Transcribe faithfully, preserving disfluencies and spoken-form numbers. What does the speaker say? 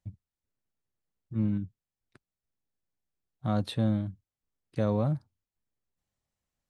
हम्म। अच्छा। क्या हुआ?